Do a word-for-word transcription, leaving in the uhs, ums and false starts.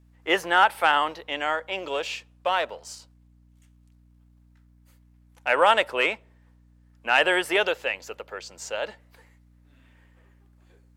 is not found in our English Bibles. Ironically, neither is the other things that the person said.